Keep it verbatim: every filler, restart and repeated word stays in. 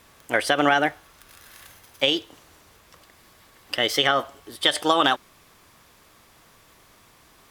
or seven rather, eight. Okay, see how it's just glowing out.